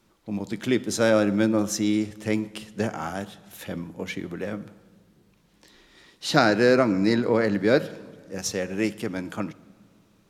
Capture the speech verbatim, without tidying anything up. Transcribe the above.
og måtte klippe seg i armen og si, tenk, det er femårsjubileum. Kjære Ragnhild og Elbjørg, jeg ser dere ikke, men kanskje